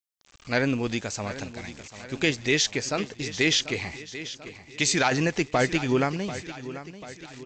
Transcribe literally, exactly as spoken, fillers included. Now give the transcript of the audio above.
नरेंद्र मोदी का समर्थन करेंगे, क्योंकि इस देश के संत इस देश के हैं, किसी राजनीतिक पार्टी के गुलाम नहीं।